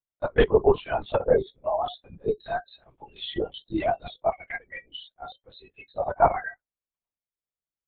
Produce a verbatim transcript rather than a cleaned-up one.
També proporcionen serveis no estandarditzats amb condicions guiades per requeriments específics de la càrrega.